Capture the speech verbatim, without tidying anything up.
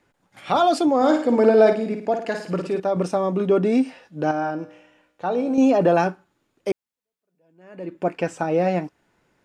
Halo semua, kembali lagi di podcast Bercerita Bersama Beli Dodi. Dan kali ini adalah episode perdana dari podcast saya yang